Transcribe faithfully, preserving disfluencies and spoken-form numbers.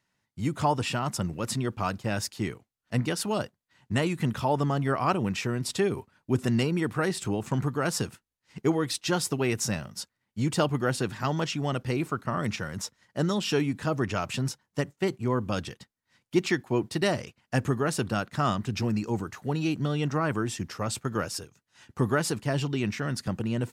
You call the shots on what's in your podcast queue. And guess what? Now you can call them on your auto insurance too with the Name Your Price tool from Progressive. It works just the way it sounds. You tell Progressive how much you want to pay for car insurance, and they'll show you coverage options that fit your budget. Get your quote today at Progressive dot com to join the over twenty-eight million drivers who trust Progressive. Progressive Casualty Insurance Company and